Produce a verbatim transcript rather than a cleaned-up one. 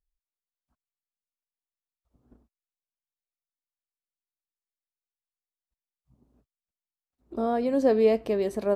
Ah, yo no sabía que había cerrado